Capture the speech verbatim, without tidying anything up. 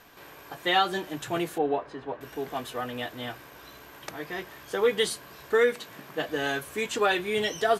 one thousand twenty-four watts is what the pool pump's running at now. Okay, so we've just proved that the FutureWave unit does